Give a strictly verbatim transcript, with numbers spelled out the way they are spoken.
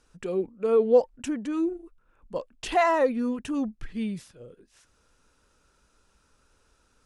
don't know what to do but tear you to pieces."